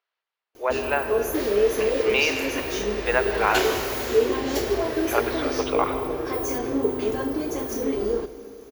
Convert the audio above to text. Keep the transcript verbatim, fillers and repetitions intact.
ولا مين بنفس العالم؟ مش عارف السؤال ده بصراحة.